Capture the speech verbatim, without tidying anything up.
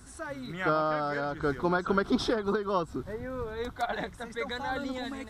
Sair. Caraca, como é, como é que enxerga o negócio? Aí o, aí o careca tá pegando a linha ali, né?